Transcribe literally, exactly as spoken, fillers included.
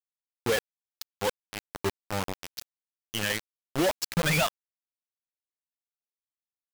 you know, what's coming up